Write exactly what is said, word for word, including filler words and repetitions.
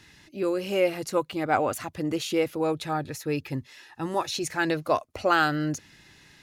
You'll hear her talking about what's happened this year for World Childless Week and, and what she's kind of got planned.